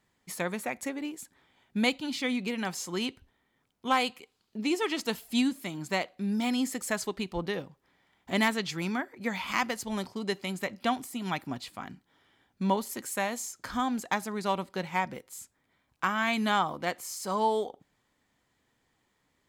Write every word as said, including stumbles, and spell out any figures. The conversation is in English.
service activities, making sure you get enough sleep. Like, these are just a few things that many successful people do. And as a dreamer, your habits will include the things that don't seem like much fun. Most success comes as a result of good habits. I know that's so...